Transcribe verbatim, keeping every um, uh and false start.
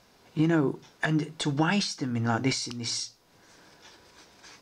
You know, and to waste them in like this, in this